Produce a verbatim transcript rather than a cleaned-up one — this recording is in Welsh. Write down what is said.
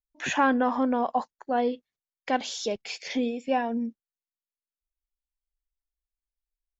rhan ohono oglau garlleg cryf iawn.